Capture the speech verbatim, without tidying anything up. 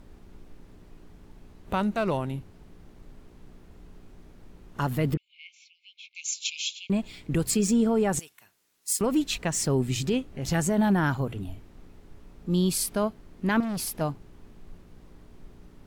Pantaloni. A ve druhé slovíčka z češtiny do cizího jazyka. Slovíčka jsou vždy řazena náhodně. Místo na místo.